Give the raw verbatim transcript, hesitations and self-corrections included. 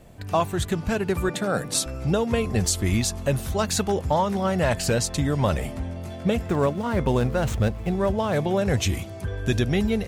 Offers competitive returns, no maintenance fees, and flexible online access to your money. Make the reliable investment in reliable energy. The Dominion